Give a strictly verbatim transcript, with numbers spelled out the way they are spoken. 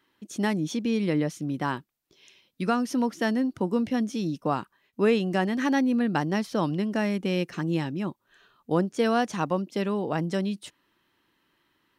지난 이십이일 열렸습니다. 유광수 목사는 복음 편지 이 과 왜 인간은 하나님을 만날 수 없는가에 대해 강의하며 원죄와 자범죄로 완전히